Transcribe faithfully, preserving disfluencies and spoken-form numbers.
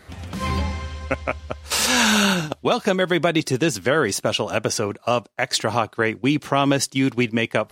Welcome, everybody, to this very special episode of Extra Hot Great. We promised you we'd make up